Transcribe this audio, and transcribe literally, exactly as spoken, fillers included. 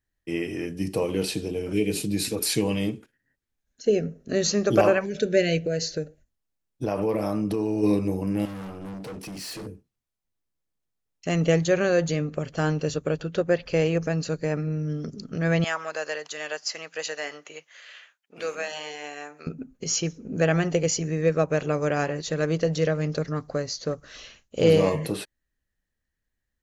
e di togliersi delle vere soddisfazioni Sì, ne sento parlare la- molto bene di questo. lavorando non, non tantissimo. Senti, al giorno d'oggi è importante soprattutto perché io penso che mm, noi veniamo da delle generazioni precedenti dove Mhm. mm, si, veramente che si viveva per lavorare, cioè la vita girava intorno a questo. Esatto, E sì.